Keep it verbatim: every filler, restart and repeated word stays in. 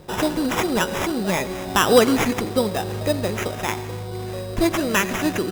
坚定信仰信念，把握历史主动的根本所在，推进马克思主